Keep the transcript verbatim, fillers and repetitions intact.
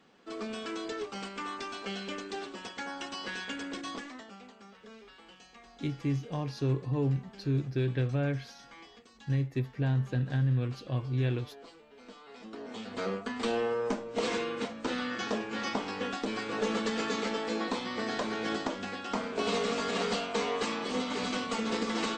It is also home to the diverse native plants and animals of Yellowstone.